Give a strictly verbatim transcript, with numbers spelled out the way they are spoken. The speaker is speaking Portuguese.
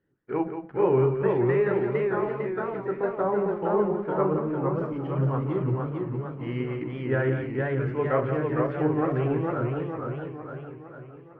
Eu, eu, pô, eu tentei, eu tentei, eu tentei, você total no fundo, você tava no negócio seguinte, de um amigo, e aí, e aí, esse local tinha, tinha, tinha, tinha, tinha, tinha, tinha, tinha,